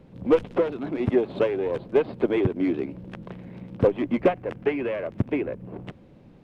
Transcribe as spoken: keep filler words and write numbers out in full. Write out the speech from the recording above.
Mister President, let me just say this. This, to me, is amusing. Because you, you got to be there to feel it.